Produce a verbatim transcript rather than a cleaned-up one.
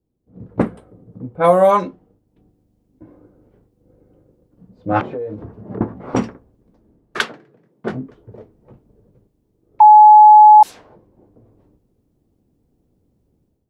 And power on. Smash in. Oops.